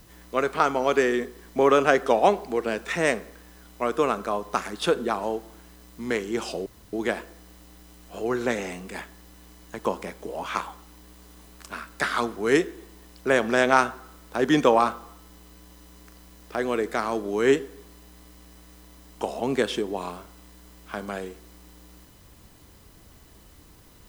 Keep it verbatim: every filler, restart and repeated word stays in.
我哋盼望我哋無論係講，無論係聽，我哋都能夠帶出有美好嘅、好靚嘅一個嘅果效。啊，教會靚唔靚啊？睇邊度啊？睇我哋教會講嘅說話係咪